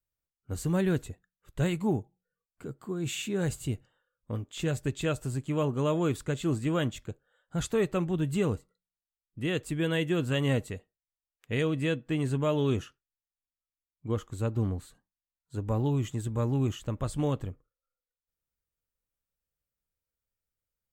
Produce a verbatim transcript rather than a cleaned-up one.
На самолете. В тайгу. Какое счастье! Он часто-часто закивал головой и вскочил с диванчика. А что я там буду делать? Дед тебе найдет занятие. И у деда ты не забалуешь. Гошка задумался. Забалуешь, не забалуешь, там посмотрим.